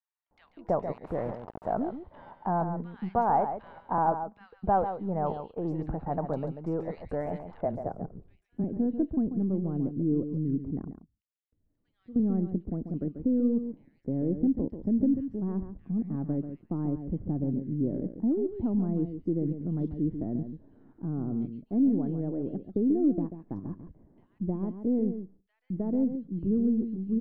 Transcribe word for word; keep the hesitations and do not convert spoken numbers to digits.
don't experience symptoms. Um, but uh, about, you know, eighty percent of women do experience symptoms. All right, so that's the point number one that you need to know. Moving on to point number two, very simple. Symptoms last on average five to seven years. I always tell my students or my patients, um, anyone really, if they know that fact, that is that is really,